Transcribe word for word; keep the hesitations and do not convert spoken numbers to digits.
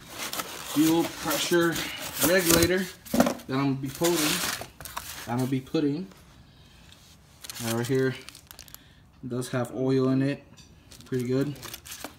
fuel pressure regulator that I'm gonna be putting. I'm gonna be putting. Right here, it does have oil in it, pretty good.